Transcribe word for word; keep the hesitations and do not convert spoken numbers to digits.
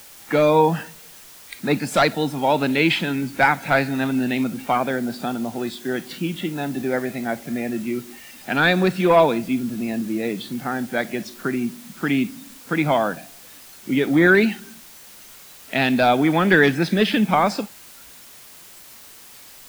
Go, make disciples of all the nations, baptizing them in the name of the Father and the Son and the Holy Spirit, teaching them to do everything I've commanded you. And I am with you always, even to the end of the age. Sometimes that gets pretty, pretty, pretty hard. We get weary, and uh, we wonder, is this mission possible?